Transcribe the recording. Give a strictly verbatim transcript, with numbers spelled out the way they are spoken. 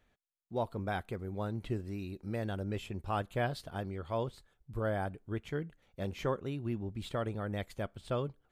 Welcome back, everyone, to the Men on a Mission podcast. I'm your host, Brad Richard, and shortly we will be starting our next episode